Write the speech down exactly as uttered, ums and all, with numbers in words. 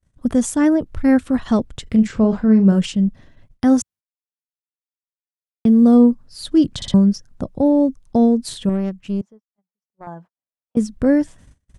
With a silent prayer for help to control her emotion, Elsie in low, sweet tones the old, old story of Jesus and his love, his birth,